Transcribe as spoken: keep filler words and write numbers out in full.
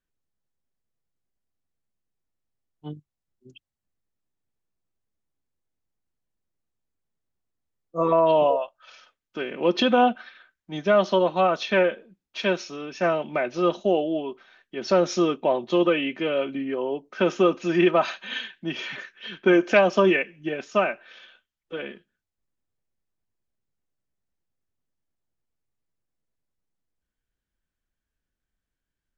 嗯，哦，对，我觉得你这样说的话，确确实像买这货物也算是广州的一个旅游特色之一吧。你对这样说也也算，对，